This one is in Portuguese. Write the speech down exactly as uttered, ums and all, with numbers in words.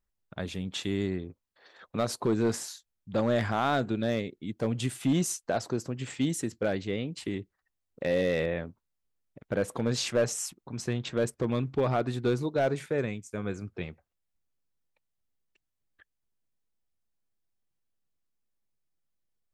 A gente, quando as coisas dão errado, né, e tão difíceis, as coisas tão difíceis pra gente, é, parece como se, estivesse, como se a gente estivesse tomando porrada de dois lugares diferentes, né, ao mesmo tempo.